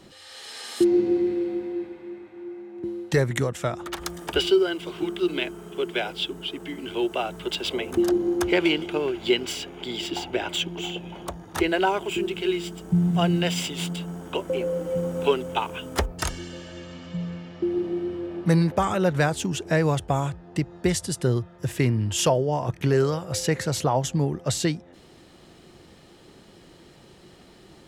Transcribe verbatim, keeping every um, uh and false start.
Det har vi gjort før. Der sidder en forhutlet mand på et værtshus i byen Hobart på Tasmanien. Her er vi inde på Jens Gises værtshus. En anarkosyndikalist og en nazist går ind på en bar. Men en bar eller et værtshus er jo også bare det bedste sted at finde sorger og glæder og sex og slagsmål og se